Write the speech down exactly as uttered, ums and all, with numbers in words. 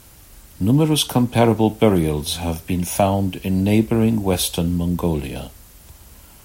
Numerous comparable burials have been found in neighboring Western Mongolia.